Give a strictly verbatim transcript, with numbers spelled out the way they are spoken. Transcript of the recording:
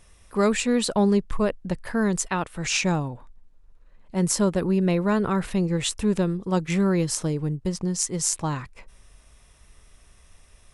Grocers only put the currants out for show, and so that we may run our fingers through them luxuriously when business is slack.